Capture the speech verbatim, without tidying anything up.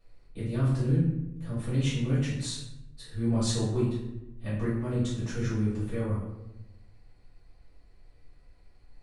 In the afternoon come Phoenician merchants, to whom I sell wheat and bring money to the treasury of the Pharaoh.